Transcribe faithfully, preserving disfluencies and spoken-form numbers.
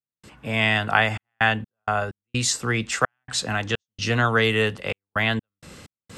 and I had uh, these three tracks, and I just generated a random